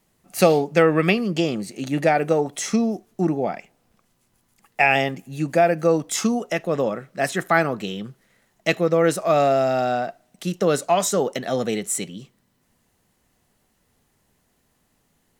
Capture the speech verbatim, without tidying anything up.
So the remaining games, you got to go to Uruguay. And you got to go to Ecuador. That's your final game. Ecuador is, uh, Quito is also an elevated city.